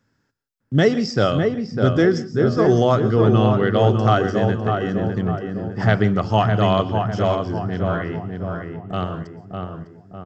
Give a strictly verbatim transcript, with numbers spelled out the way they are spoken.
Maybe so, maybe so. But there's there's a lot going on where it all ties in at the end with him having the hot dog that jogs his memory. Um, um,